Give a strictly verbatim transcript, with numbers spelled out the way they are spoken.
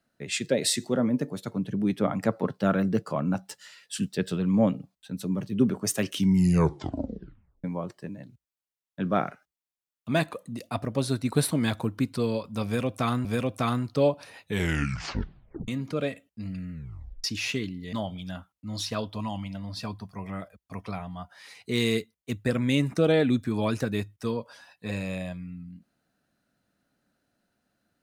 crescita, e sicuramente questo ha contribuito anche a portare il The Connacht sul tetto del mondo, senza ombra di dubbio. Questa alchimia coinvolte nel, nel bar. A me, a proposito di questo, mi ha colpito davvero, tan- davvero tanto il mentore mh, si sceglie, nomina, non si autonomina, non si autoproclama, e, e per mentore lui più volte ha detto ehm,